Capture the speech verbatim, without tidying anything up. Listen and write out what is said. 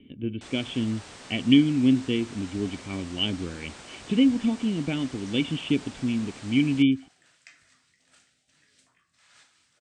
the discussion at noon Wednesdays in the Georgia College Library. Today we're talking about the relationship between the community